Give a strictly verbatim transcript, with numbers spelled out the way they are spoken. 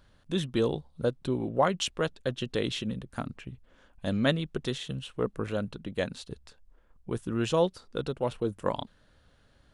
This bill led to widespread agitation in the country, and many petitions were presented against it, with the result that it was withdrawn.